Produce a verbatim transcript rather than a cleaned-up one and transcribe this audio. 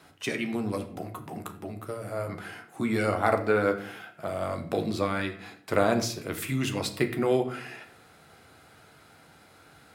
Cherry Moon was bonken, bonken, bonken. Um, goede, harde uh, bonsai, trance. Uh, Fuse was techno.